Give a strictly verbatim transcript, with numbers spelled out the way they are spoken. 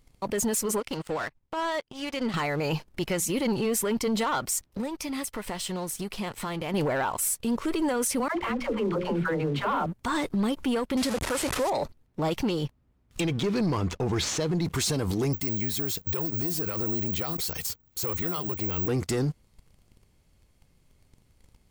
business was looking for. But you didn't hire me because you didn't use LinkedIn Jobs. LinkedIn has professionals you can't find anywhere else, including those who aren't actively looking for a new job, but might be open to the perfect role, like me. In a given month, over seventy percent of LinkedIn users don't visit other leading job sites. So if you're not looking on LinkedIn,